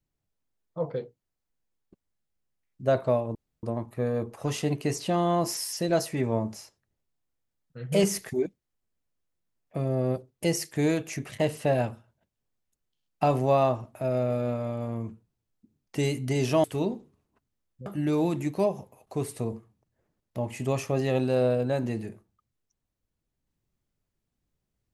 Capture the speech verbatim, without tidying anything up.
Ok. D'accord. Donc, euh, prochaine question, c'est la suivante. Mhm. Est-ce que, euh, est-ce que tu préfères avoir euh, des, des jambes costauds, le haut du corps costaud? Donc, tu dois choisir le- l'un des deux.